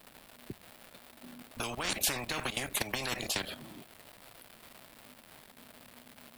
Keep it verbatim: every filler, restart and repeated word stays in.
The weight in W can be negative.